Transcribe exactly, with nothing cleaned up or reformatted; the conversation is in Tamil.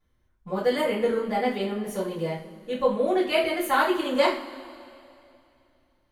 முதல்ல ரெண்டு ரூம் தானே வேணும்னு சொன்னீங்க, இப்ப மூணு கேட்டேன்னு சாதிக்கிறீங்க.